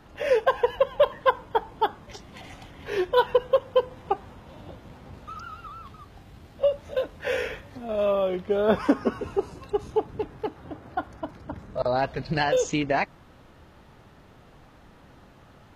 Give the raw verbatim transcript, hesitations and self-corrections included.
Oh god. Well, I did not see that.